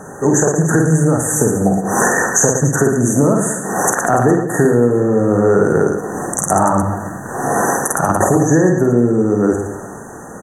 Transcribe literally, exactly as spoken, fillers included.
Donc chapitre dix-neuf seulement. Chapitre dix-neuf avec euh, un, un projet de